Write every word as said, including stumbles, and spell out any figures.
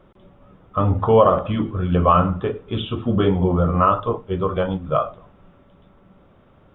Ancora più rilevante, esso fu ben governato ed organizzato.